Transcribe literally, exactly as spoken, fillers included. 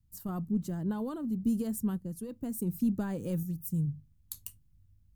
for Abuja na one of the biggest market wey person fit buy everything.